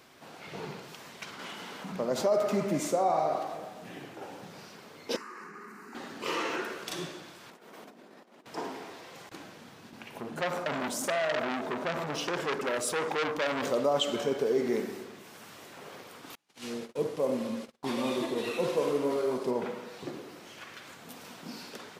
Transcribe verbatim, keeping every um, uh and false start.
פרשת כי תישא כל כך עמוסה והיא כל כך מושכת לעסוק כל פעם מחדש בחטא העגל. עוד פעם ללמוד אותו, עוד פעם ללמוד אותו.